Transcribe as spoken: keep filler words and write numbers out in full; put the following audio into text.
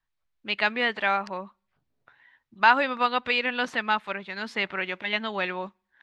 Me cambio de trabajo. Bajo y me pongo a pedir en los semáforos. Yo no sé, pero yo para allá no vuelvo.